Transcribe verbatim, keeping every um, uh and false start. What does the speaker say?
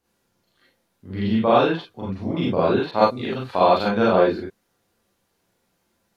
Willibald und Wunibald hatten ihren Vater in der Reise